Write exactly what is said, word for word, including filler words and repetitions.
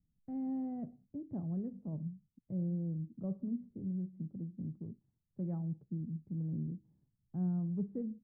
É, então, olha só. é, gosto muito de filmes assim, por exemplo, pegar um que, que me lembre. Ah, você